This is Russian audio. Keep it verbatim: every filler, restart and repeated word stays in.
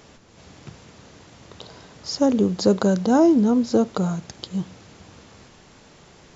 салют загадай нам загадки